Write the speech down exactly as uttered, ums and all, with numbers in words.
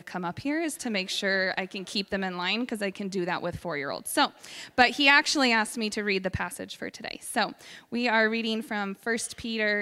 come up here is to make sure I can keep them in line, because I can do that with four-year-olds. So, but he actually asked me to read the passage for today. So we are reading from First Peter